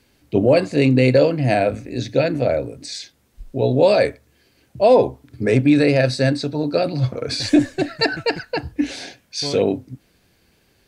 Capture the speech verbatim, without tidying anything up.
The one thing they don't have is gun violence. Well, why? Oh, maybe they have sensible gun laws. So